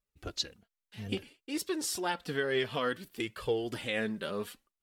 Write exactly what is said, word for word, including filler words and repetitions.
he puts in. And he, he's been slapped very hard with the cold hand of